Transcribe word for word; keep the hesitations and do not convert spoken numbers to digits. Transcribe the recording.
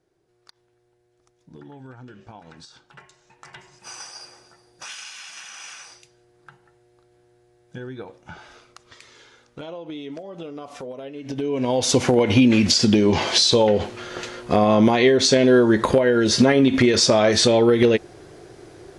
A little over one hundred pounds. There we go. That'll be more than enough for what I need to do and also for what he needs to do. So uh, my air sander requires ninety P S I, so I'll regulate